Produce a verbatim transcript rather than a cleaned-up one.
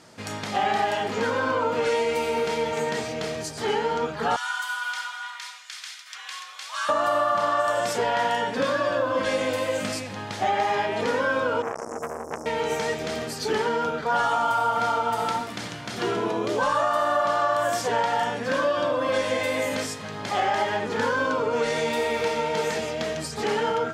And who is to come? And who is, and who is to come? Who was, and who is, and who is to come?